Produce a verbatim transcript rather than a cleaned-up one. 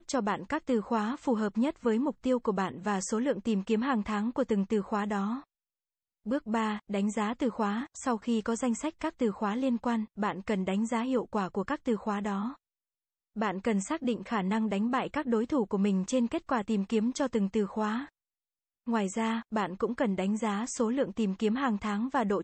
cho bạn các từ khóa phù hợp nhất với mục tiêu của bạn và số lượng tìm kiếm hàng tháng của từng từ khóa đó. Bước ba. Đánh giá từ khóa. Sau khi có danh sách các từ khóa liên quan, bạn cần đánh giá hiệu quả của các từ khóa đó. Bạn cần xác định khả năng đánh bại các đối thủ của mình trên kết quả tìm kiếm cho từng từ khóa. Ngoài ra, bạn cũng cần đánh giá số lượng tìm kiếm hàng tháng và độ